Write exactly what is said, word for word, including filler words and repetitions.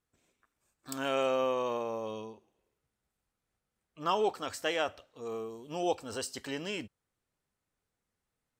на окнах стоят, ну, окна застеклены.